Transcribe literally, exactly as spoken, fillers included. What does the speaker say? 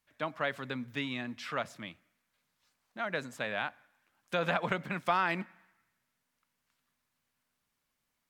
Don't pray for them, the end, trust me. No, it doesn't say that, though that would have been fine.